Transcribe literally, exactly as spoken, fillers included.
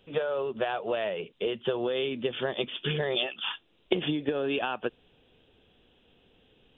go that way. It's a way different experience if you go the opposite.